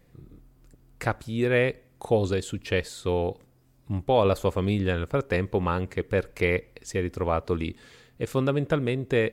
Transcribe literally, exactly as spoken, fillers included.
capire cosa è successo un po' alla sua famiglia nel frattempo, ma anche perché si è ritrovato lì. E fondamentalmente